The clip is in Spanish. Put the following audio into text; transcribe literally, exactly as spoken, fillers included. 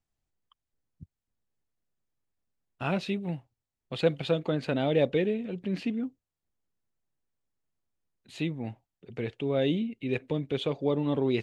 Ah, sí, pues. O sea, empezaron con el Zanahoria Pérez al principio. Sí, pues. Pero estuvo ahí y después empezó a jugar uno